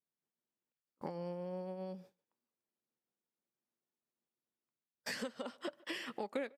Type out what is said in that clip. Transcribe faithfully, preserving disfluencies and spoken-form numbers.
어. 어 그래